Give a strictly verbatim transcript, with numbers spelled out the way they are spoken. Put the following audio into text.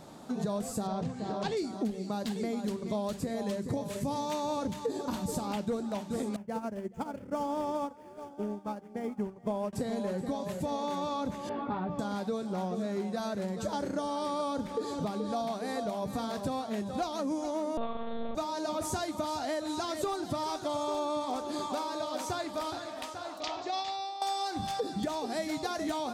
جاسر علی اومد میدون قاتل کفار اسدالله حیدر کرار اومد میدون قاتل کفار اسدالله حیدر کرار والله الا فتا الا هو ولا سیف الا ذوالفقار ولا سیف جان یا حیدر یا